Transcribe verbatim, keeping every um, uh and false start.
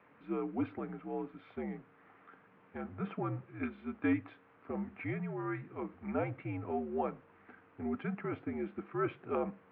the whistling as well as the singing. And this one is the date from January of nineteen oh one. And what's interesting is the first um,